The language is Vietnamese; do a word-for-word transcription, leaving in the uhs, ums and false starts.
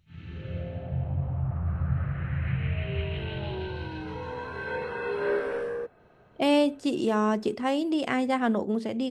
Ê chị, ờ, chị thấy đi ai ra Hà Nội cũng sẽ đi